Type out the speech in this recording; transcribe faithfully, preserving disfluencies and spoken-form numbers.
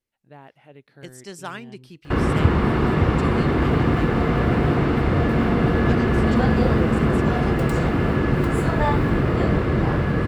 that had occurred. It's designed to and keep you safe. Doing anything.